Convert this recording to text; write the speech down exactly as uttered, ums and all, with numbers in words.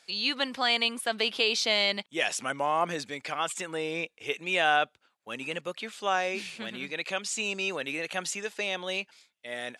you've been planning some vacation. Yes, my mom has been constantly hitting me up. When are you going to book your flight? When are you going to come see me? When are you going to come see the family? And